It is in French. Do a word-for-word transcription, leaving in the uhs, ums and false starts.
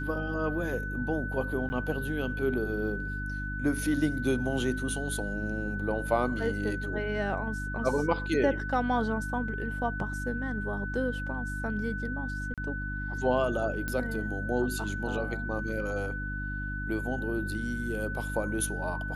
Bah ouais, bon, quoique on a perdu un peu le, le feeling de manger tous ensemble, en Ouais, famille c'est et tout. vrai, heu, on s on T'as s remarqué? peut-être qu'on mange ensemble une fois par semaine, voire deux, je pense, samedi et dimanche, c'est tout. Voilà, Ouais, exactement. Moi à aussi, part je mange avec ça ma mère, heu, le vendredi, heu, parfois le soir,